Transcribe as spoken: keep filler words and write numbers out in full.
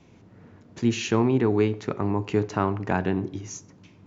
please show me the way to Ang Mo Kio Town Garden East